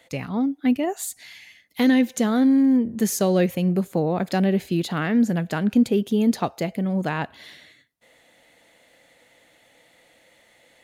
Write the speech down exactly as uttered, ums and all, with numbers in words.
down, I guess. And I've done the solo thing before. I've done it a few times, and I've done Kentucky and Top Deck and all that.